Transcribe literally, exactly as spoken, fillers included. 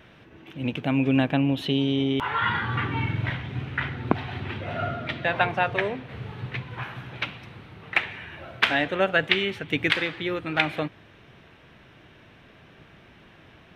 Ini kita menggunakan musik. Datang satu. Nah itu lor tadi sedikit review tentang sound.